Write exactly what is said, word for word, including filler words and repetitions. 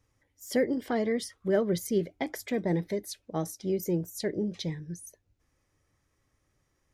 Certain fighters will receive extra benefits whilst using certain gems.